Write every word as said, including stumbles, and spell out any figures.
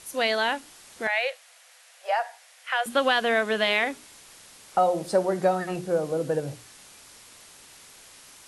Venezuela, right? Yep. How's the weather over there? Oh, so we're going through a little bit of